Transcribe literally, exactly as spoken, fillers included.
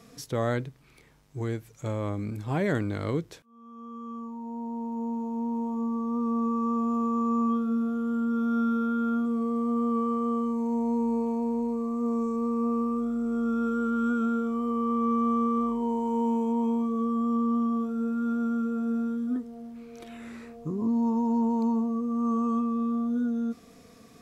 Start with a um, higher note.